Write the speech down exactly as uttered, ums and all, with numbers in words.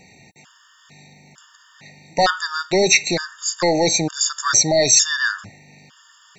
Папины дочки, сто восемьдесят восьмая серия.